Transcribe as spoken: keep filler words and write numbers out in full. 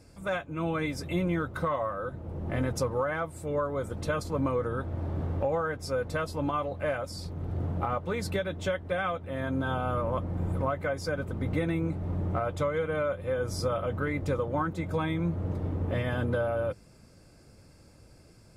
That noise in your car, and it's a RAV four with a Tesla motor, or it's a Tesla Model S, uh, please get it checked out. And uh, like I said at the beginning, uh, Toyota has uh, agreed to the warranty claim, and uh,